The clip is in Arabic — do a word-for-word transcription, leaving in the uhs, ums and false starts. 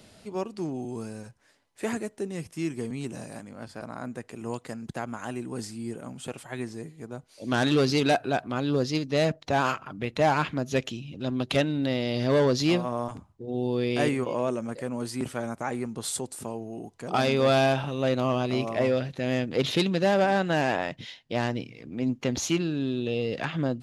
في برضو آه، في حاجات تانية كتير جميلة، يعني مثلا عندك اللي هو كان بتاع معالي الوزير او مش عارف حاجة زي كده. معالي الوزير، لا لا، معالي الوزير ده بتاع بتاع احمد زكي لما كان آه، هو وزير. اه و ايوه، اه لما كان وزير فعلا اتعين بالصدفة والكلام ده. ايوه، الله ينور عليك، اه ايوه تمام. الفيلم ده بقى انا يعني من تمثيل آه، احمد